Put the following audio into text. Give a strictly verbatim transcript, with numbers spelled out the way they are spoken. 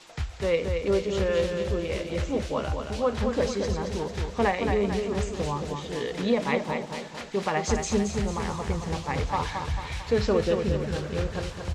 对，因为就是女主也也复活了，不过很可惜是男主后来因为女主的死亡就是一夜白头，就本来是青丝的嘛，然后变成了白发，这个是我觉得挺遗憾的，因为他